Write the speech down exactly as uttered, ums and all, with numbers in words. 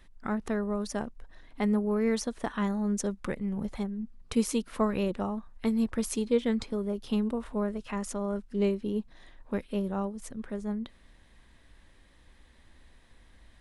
Arthur rose up, and the warriors of the islands of Britain with him, to seek for Adol, and they proceeded until they came before the castle of Levi, where Adol was imprisoned.